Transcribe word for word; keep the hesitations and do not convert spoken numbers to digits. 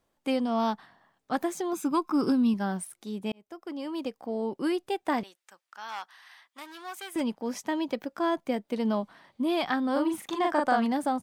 っていうのは、私もすごく海が好きで、特に海でこう浮いてたりとか、何もせずにこう下見てプカーってやってるのね、あの海好きな方は皆さん